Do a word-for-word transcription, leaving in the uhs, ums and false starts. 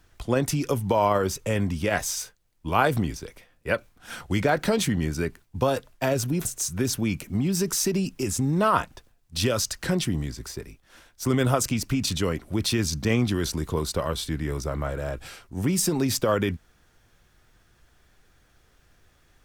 plenty of bars, and yes, live music. Yep, we got country music, but as we've this week, Music City is not just country music city. Slim and Husky's Pizza Joint, which is dangerously close to our studios, I might add, recently started